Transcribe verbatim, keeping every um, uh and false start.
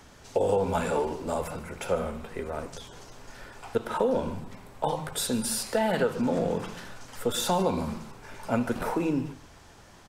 All my old love had returned, he writes. The poem opts instead of Maud for Solomon and the Queen.